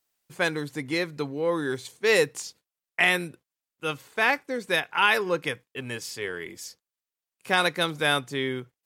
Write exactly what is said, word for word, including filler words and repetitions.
defenders to give the Warriors fits. And the factors that I look at in this series kind of comes down to